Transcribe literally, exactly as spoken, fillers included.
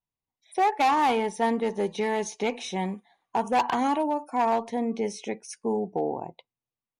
Surghai is under the jurisdiction of the Ottawa-Carleton District School Board.